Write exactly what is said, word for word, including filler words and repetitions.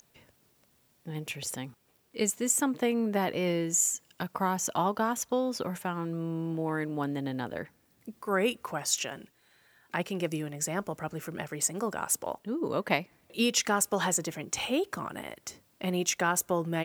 Interesting. Is this something that is across all Gospels or found more in one than another? Great question. I can give you an example probably from every single Gospel. Ooh, okay. Each Gospel has a different take on it, and each Gospel